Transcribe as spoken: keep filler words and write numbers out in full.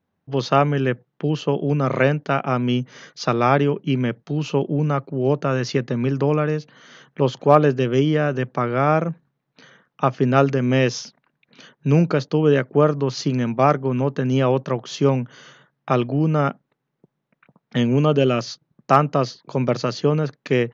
Sammy le puso una renta a mi salario y me puso una cuota de siete mil dólares, los cuales debía de pagar a final de mes. Nunca estuve de acuerdo, sin embargo, no tenía otra opción alguna. En una de las tantas conversaciones que